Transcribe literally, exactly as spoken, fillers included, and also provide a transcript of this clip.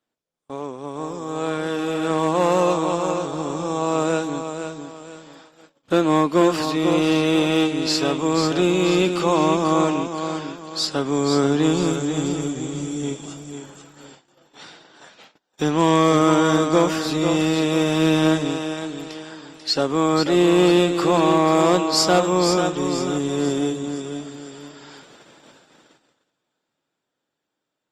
به ما گفتی صبوری کن صبوری، به ما گفتی صبوری کن صبوری.